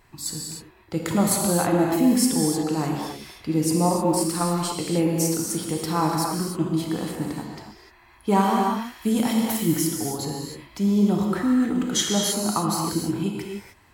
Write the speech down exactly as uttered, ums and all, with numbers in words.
Der Knospe einer Pfingstrose gleich, die des Morgens taulich erglänzt und sich der Tagesglut noch nicht geöffnet hat. Ja, wie eine Pfingstrose, die noch kühl und geschlossen aus ihrem Umhick